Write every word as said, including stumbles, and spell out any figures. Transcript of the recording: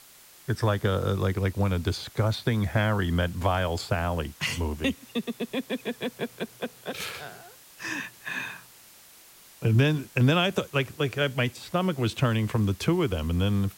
It's like a like like when a disgusting Harry met vile Sally movie. And then and then I thought like like I, my stomach was turning from the two of them, and then